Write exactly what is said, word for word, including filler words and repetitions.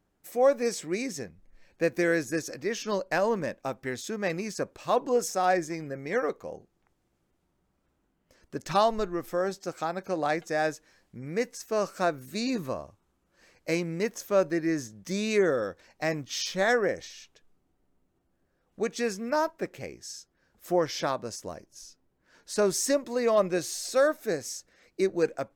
for this reason, that there is this additional element of Pirsumei Nisa, publicizing the miracle, the Talmud refers to Hanukkah lights as mitzvah chaviva, a mitzvah that is dear and cherished, which is not the case for Shabbos lights. So simply on the surface, it would appear